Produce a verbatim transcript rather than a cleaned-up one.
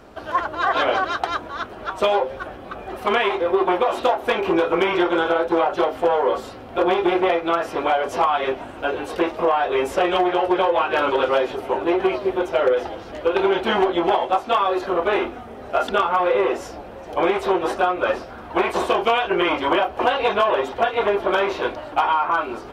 Anyway, so, for me, we've got to stop thinking that the media are going to do our job for us. That we behave nicely and wear a tie and, and, and speak politely and say, no, we don't, we don't like the Animal Liberation Front. These, these people are terrorists. That they're going to do what you want. That's not how it's going to be. That's not how it is. And we need to understand this. We need to subvert the media. We have plenty of knowledge, plenty of information at our hands.